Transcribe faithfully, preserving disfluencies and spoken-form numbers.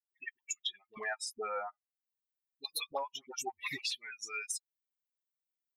nie poczucie. Natomiast no to, to o czym też mówiliśmy z